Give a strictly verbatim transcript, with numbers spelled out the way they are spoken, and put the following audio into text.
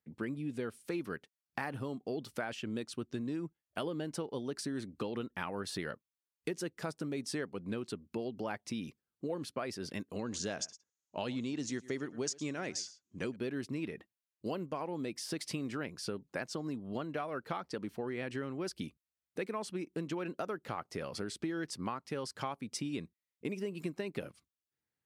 and bring you their favorite at-home old-fashioned mix with the new Elemental Elixir's Golden Hour Syrup. It's a custom-made syrup with notes of bold black tea, warm spices, and orange zest. All you need is your favorite whiskey and ice. No bitters needed. One bottle makes sixteen drinks, so that's only one dollar a cocktail before you add your own whiskey. They can also be enjoyed in other cocktails or spirits, mocktails, coffee, tea, and anything you can think of.